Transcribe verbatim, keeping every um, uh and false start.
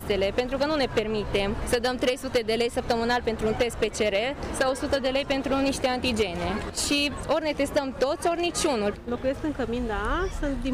pentru că nu ne permitem să dăm trei sute de lei săptămânal pentru un test P C R sau o sută de lei pentru niște antigene. Și ori ne testăm toți, ori niciunul. Locuiesc în Căminda, sunt din